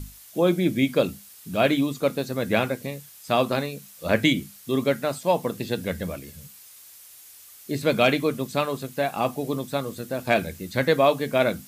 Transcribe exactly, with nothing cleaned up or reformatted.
कोई भी व्हीकल गाड़ी यूज करते समय ध्यान रखें, सावधानी घटी दुर्घटना सौ प्रतिशत घटने वाली है। इसमें गाड़ी को नुकसान हो सकता है, आपको कोई नुकसान हो सकता है, ख्याल रखिए। छठे भाव के कारक